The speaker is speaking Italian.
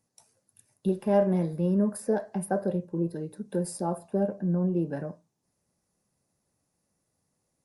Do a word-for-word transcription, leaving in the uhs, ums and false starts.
Il kernel Linux è stato ripulito di tutto il software non libero.